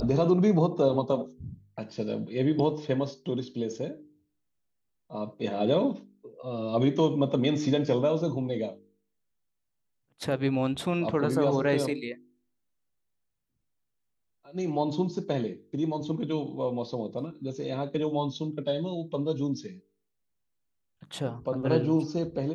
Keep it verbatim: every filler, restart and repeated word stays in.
देहरादून भी बहुत मतलब अच्छा था, ये भी बहुत फेमस टूरिस्ट प्लेस है। आप यहाँ आ जाओ। अ, अभी तो मतलब मेन सीजन चल रहा है उसे घूमने का। अच्छा, अभी मानसून आप थोड़ा कभी सा भी आ हो रहा है सकते हो। इसीलिए। नहीं, मानसून से पहले प्री मानसून का जो अ, मौसम होता है ना, जैसे यहाँ के जो मानसून का टाइम है वो पंद्रह जून से है। अच्छा, तो पंद्रह पंद्रह जून जून से। से पहले